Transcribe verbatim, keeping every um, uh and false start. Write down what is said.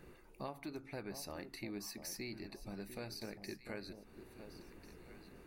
After the plebiscite he was succeeded by the first elected president.